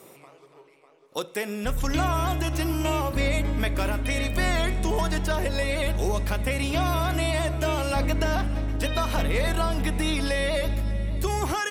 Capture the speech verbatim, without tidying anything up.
ओ तेन फुलां दे जिन्ना वेट मैं करा तेरी वेट तू हो जा चाहे लेट ओ अखां तेरियां ने ऐदां लगदा जिद्दां हरे रंग दी लेक तू हर